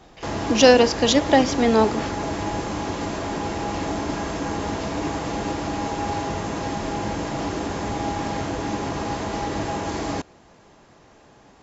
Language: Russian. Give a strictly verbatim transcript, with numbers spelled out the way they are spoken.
джой расскажи про осьминогов